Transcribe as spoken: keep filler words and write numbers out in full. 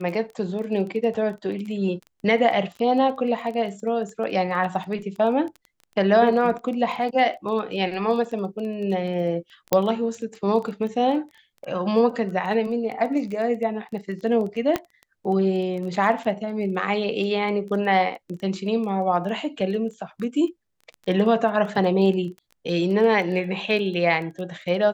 ما جت تزورني وكده تقعد تقول لي ندى قرفانه كل حاجه اسراء اسراء، يعني على صاحبتي فاهمه. فاللي هو نقعد كل حاجه ماما- يعني ماما مثلا ما اكون آه، والله وصلت في موقف مثلا، وماما كانت زعلانه مني قبل الجواز يعني احنا في الزنا وكده، ومش عارفه تعمل معايا ايه، يعني كنا متنشنين مع بعض، راحت كلمت صاحبتي اللي هو تعرف انا مالي إيه، ان انا نحل، يعني انت متخيله